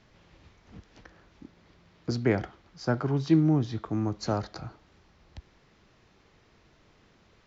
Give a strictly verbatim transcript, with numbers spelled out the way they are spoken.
сбер загрузи музыку моцарта